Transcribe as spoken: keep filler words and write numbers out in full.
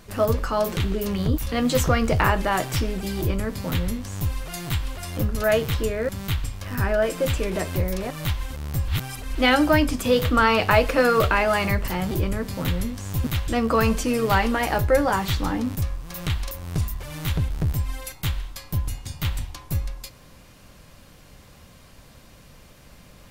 pill called Lumi, and I'm just going to add that to the inner corners. And right here to highlight the tear duct area. Now I'm going to take my Eyeko eyeliner pen, the inner corners, and I'm going to line my upper lash line.